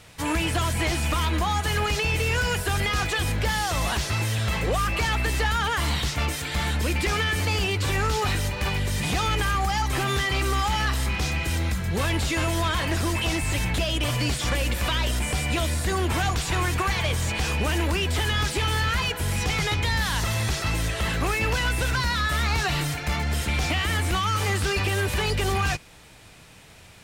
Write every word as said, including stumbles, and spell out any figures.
Resources far more than we need you, so now just go. Walk out the door. We do not need you. You're not welcome anymore. Weren't you the one who instigated these trade fights? You'll soon grow to regret it when we turn out your lights. Canada, we will survive as long as we can think and work.